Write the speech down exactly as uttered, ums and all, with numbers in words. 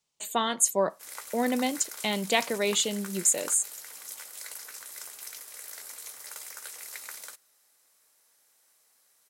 fonts for ornament and decoration uses.